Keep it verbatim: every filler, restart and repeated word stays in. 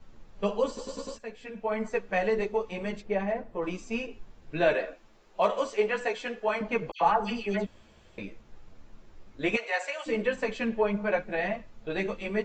तो उस intersection point से पहले देखो इमेज क्या है, थोड़ी सी ब्लर है, और उस इंटरसेक्शन पॉइंट के बाद ही इमेज है। लेकिन जैसे ही उस इंटरसेक्शन पॉइंट पे रख रहे हैं तो देखो इमेज